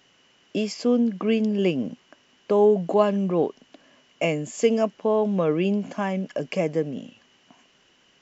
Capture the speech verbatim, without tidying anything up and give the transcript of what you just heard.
Yishun Green LINK Toh Guan Road and Singapore Maritime Academy